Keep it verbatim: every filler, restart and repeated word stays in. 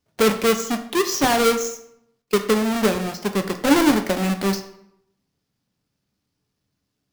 Porque si tú sabes que tengo un diagnóstico, que tomo medicamentos